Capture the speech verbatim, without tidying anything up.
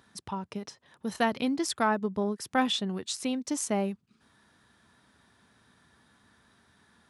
his pocket with that indescribable expression which seemed to say,